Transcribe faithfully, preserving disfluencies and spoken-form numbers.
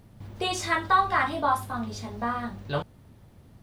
ดิฉันต้องการให้บอสฟังดิฉันบ้าง